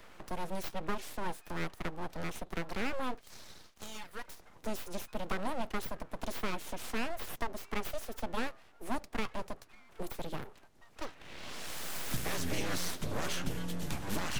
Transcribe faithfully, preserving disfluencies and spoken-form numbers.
которые внесли большой вклад в работу нашей программы. И вот ты сидишь передо мной, мне кажется, это потрясающий шанс, чтобы спросить у тебя вот про этот материал. эс би эс Russian. Ваш